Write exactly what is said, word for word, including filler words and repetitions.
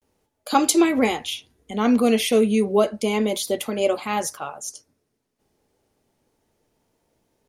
Come to my ranch, and I'm going to show you what damage the tornado has caused.